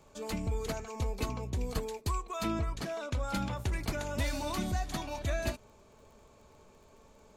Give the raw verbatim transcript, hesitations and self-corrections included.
Jumura n'umugwa mukuru